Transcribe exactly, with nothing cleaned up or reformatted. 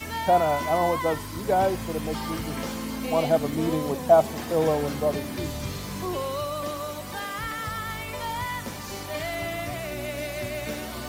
kind of, I don't know what it does to you guys, but it makes me just want to have a meeting with Pastor Pillow and Brother Steve.